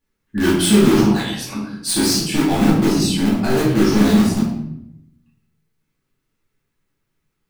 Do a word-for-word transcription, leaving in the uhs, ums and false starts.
Le pseudo-journalisme se situe en opposition avec le journalisme.